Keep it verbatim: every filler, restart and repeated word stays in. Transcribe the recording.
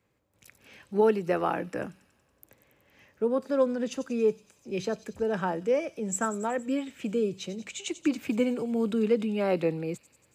Wall-E de vardı. Robotlar onları çok iyi yaşattıkları halde insanlar bir fide için, küçücük bir fidenin umuduyla dünyaya dönmeyi